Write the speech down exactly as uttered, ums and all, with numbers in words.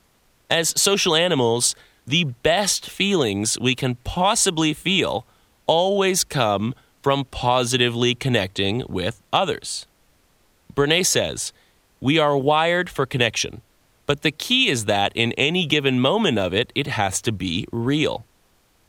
As social animals, the best feelings we can possibly feel always come from positively connecting with others. Brené says, "We are wired for connection, but the key is that in any given moment of it, it has to be real."